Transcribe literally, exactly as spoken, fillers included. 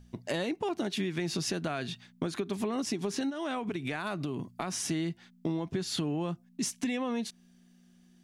é importante viver em sociedade. Mas o que eu tô falando assim, você não é obrigado a ser uma pessoa extremamente